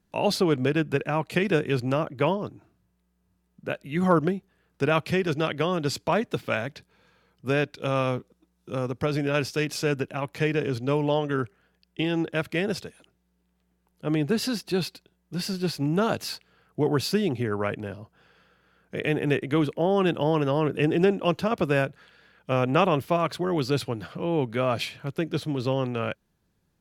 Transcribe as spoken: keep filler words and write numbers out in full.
also admitted that al-Qaeda is not gone. That you heard me, that al-Qaeda is not gone, despite the fact that uh, uh, the President of the United States said that al-Qaeda is no longer in Afghanistan. I mean, this is just this is just nuts what we're seeing here right now. And and it goes on and on and on. And, and then on top of that, uh, not on Fox, where was this one? Oh, gosh. I think this one was on uh,